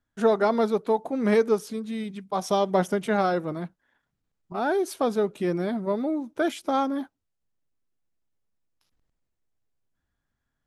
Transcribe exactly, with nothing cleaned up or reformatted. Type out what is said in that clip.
jogar, mas eu tô com medo, assim, de, de passar bastante raiva, né? Mas fazer o quê, né? Vamos testar, né?